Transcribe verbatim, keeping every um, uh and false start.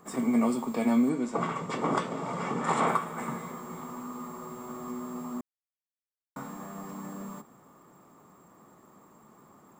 Das hätte genauso gut deiner Möwe sein.